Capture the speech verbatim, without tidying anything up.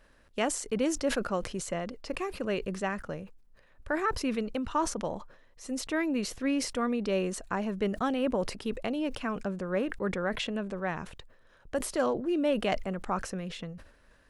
Yes, it is difficult, he said, to calculate exactly. Perhaps even impossible, since during these three stormy days I have been unable to keep any account of the rate or direction of the raft. But still, we may get an approximation.